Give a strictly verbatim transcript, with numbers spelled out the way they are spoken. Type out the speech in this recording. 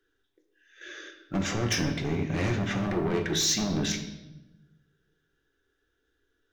Unfortunately, I haven't found a way to seamlessly